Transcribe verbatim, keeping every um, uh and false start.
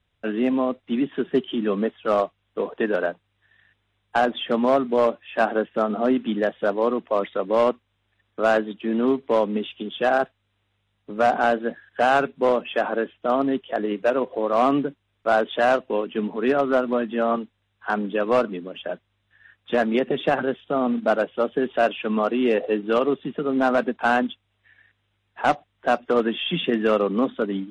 عرضه ما دویست و سه کیلومتر را به عهده دارد. از شمال با شهرستان‌های بیلسوار و پارساباد و از جنوب با مشکین شهر و از غرب با شهرستان کلیبر و خوراند و از شرق با جمهوری آذربایجان همجوار می باشد. جمعیت شهرستان بر اساس سرشماری هزار و سیصد و نود و پنج هفتاد و شش هزار و نهصد و